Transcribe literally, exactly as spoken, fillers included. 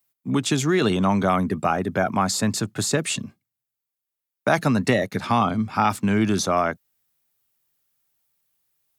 which is really an ongoing debate about my sense of perception. Back on the deck at home, half nude as I